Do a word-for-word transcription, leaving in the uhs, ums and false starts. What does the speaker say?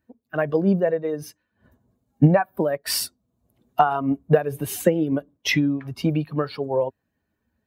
And I believe that it is Netflix um, that is the same to the T V commercial world.